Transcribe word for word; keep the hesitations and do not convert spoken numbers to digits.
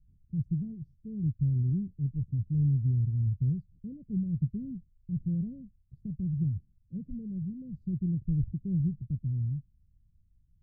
Φεστιβάλ Storytelling, όπως μας λένε οι διοργανωτές. Ένα κομμάτι του αφορά στα παιδιά. Έχουμε μαζί μας την εκπαιδευτικό Βίκη Παταλά,